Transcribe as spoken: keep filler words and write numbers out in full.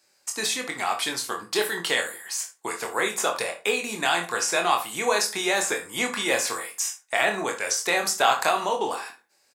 It's the shipping options from different carriers, with rates up to eighty-nine percent off U S P S and U P S rates, and with the Stamps dot com mobile app.